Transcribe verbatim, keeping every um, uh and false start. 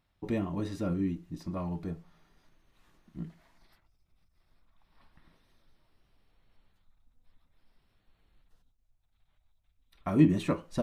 européens. Ouais, c'est ça, oui, oui, les standards européens. Mm. Ah oui, bien sûr. Ça,